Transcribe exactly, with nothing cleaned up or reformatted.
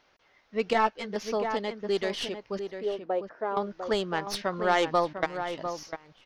The gap in the Sultanate leadership was filled by crown claimants from rival branches.